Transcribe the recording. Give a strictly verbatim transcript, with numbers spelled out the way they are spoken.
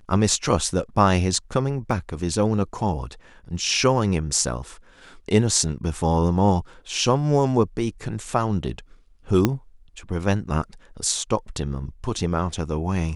I mistrust that by his coming back of his own accord and showing himself innocent before them all, someone would be confounded, who, to prevent that, has stopped him and put him out of the way.